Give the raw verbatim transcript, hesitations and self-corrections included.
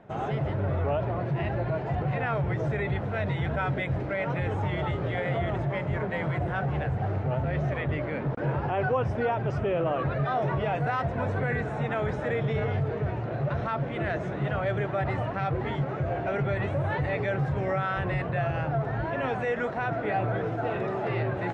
Right. And, you know, it's really funny. You can make friends, you enjoy, you spend your day with happiness. Right. So it's really good. And what's the atmosphere like? Oh yeah, the atmosphere is, you know, it's really happiness. You know, everybody's happy, everybody's eager to run, and uh, you know, they look happy as we see.